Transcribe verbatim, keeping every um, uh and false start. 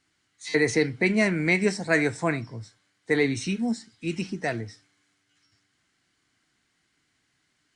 Se desempeña en medios radiofónicos, televisivos y digitales.